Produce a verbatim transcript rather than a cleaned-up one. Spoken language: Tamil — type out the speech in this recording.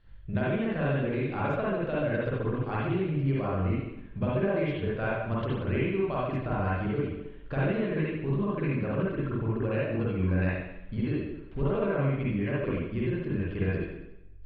நவீன காலங்களில் அரசாங்கத்தால் நடத்தப்படும் அகில இந்திய வானொலி, பங்களாதேஷ் பெத்தார் மற்றும் ரேடியோ பாகிஸ்தான் ஆகியவை கலைஞர்களை பொதுமக்களின் கவனத்திற்கு கொண்டுவர உதவியுள்ளன. இது புரவலர் அமைப்பின் இழப்பை எதிர்த்து நிற்கிறது.